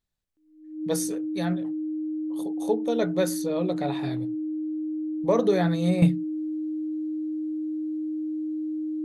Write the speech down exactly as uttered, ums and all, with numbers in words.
بس يعني خ- خد بالك، بس اقول لك على حاجة برضو، يعني ايه